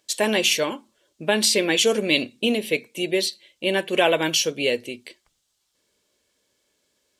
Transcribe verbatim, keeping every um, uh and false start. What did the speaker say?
No obstant això, van ser majorment inefectives en aturar l'avanç soviètic.